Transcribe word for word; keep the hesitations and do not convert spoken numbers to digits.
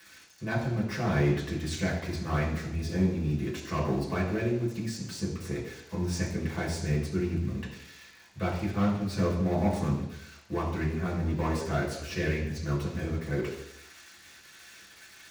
Latimer tried to distract his mind from his own immediate troubles by dwelling with decent sympathy on the second housemaid's bereavement, but he found himself more often wondering how many Boy Scouts were sharing his melted overcoat.